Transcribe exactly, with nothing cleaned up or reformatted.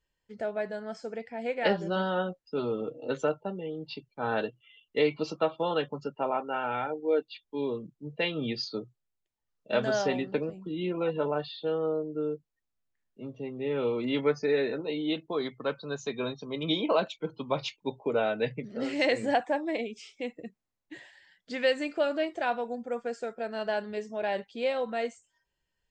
Então vai dando uma sobrecarregada, né. Exato, exatamente, cara. E aí que você tá falando, né, quando você tá lá na água, tipo, não tem isso. É você Não, ali não tem. tranquila, relaxando, entendeu? E você e pô, e por a piscina ser grande também, ninguém ia lá te perturbar, te procurar, né, então assim Exatamente. De vez em quando entrava algum professor para nadar no mesmo horário que eu, mas